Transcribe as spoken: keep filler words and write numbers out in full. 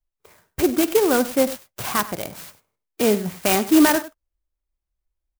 Pediculosis capitis is a fancy medical